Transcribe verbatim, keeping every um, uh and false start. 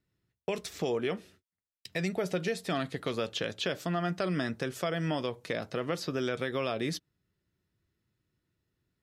portfolio. Ed in questa gestione che cosa c'è? C'è fondamentalmente il fare in modo che attraverso delle regolari